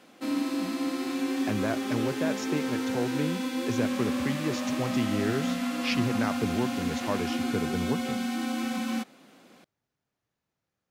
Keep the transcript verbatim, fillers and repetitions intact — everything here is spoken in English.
And that and what that statement told me is that for the previous twenty years, she had not been working as hard as she could have been working.